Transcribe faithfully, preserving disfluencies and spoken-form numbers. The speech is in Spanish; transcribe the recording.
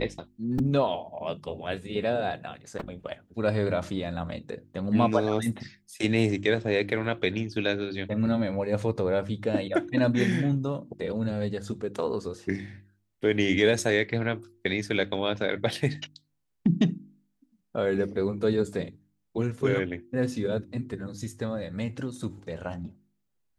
Exacto. No, ¿cómo así era? No, yo soy muy bueno. Pura geografía en la mente. Tengo un mapa en la No, mente. sí, ni siquiera sabía que era una península, socio. Tengo una memoria fotográfica y apenas vi el mundo, de una vez ya supe todo, socio. Pero ni siquiera sabía que es una península, ¿cómo vas a saber cuál era? A ver, le pregunto yo a usted, ¿cuál fue la Dale. primera ciudad en tener un sistema de metro subterráneo?